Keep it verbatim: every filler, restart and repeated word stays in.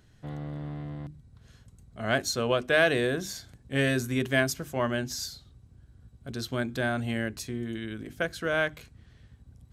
All right, so what that is, is the advanced performance. I just went down here to the effects rack,